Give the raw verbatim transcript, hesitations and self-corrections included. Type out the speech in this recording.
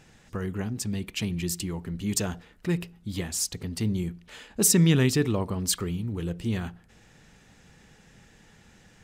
Program to make changes to your computer. Click Yes to continue. A simulated logon screen will appear.